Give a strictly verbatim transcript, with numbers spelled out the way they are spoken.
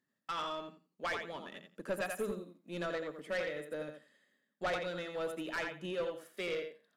um, white woman, because that's who, you know, they were portrayed as. The white woman was the ideal fit